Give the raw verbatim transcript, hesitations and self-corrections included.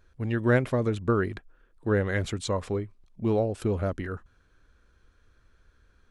"When your grandfather's buried," Graham answered softly, "we'll all feel happier."